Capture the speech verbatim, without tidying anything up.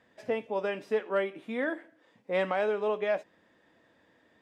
tank will then sit right here, and my other little gas